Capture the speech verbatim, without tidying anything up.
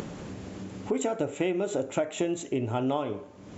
Which are the famous attractions in Hanoi?